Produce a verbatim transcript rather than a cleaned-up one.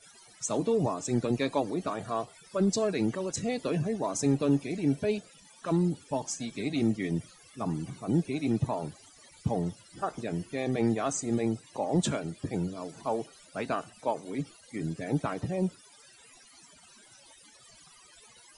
首都華盛頓嘅國會大廈運載靈柩嘅車隊喺華盛頓紀念碑、金博士紀念園、林肯紀念堂同黑人嘅命也是命廣場停留後，抵達國會圓頂大廳。